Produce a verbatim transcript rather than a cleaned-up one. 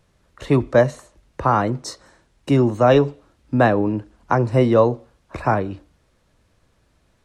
rhywbeth, paent, gulddail, mewn, angheuol, rhai.